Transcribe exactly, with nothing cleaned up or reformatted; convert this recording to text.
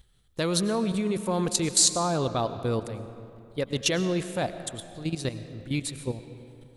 There was no uniformity of style about the building, yet the general effect was pleasing and beautiful.